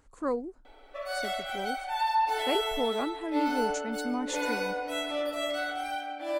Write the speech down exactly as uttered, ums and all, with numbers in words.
Cruel, said the dwarf. They poured unholy water into my stream.